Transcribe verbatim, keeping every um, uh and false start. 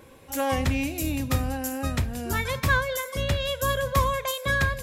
கனிவ